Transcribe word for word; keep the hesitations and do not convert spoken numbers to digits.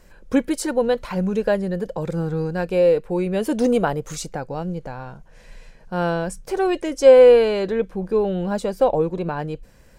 불빛을 보면 달무리가 지는 듯 어른어른하게 보이면서 눈이 많이 부시다고 합니다. 아, 스테로이드제를 복용하셔서 얼굴이 많이